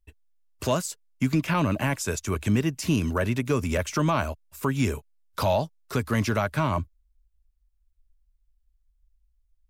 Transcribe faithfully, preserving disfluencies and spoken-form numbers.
Plus, you can count on access to a committed team ready to go the extra mile for you. Call, click Grainger dot com.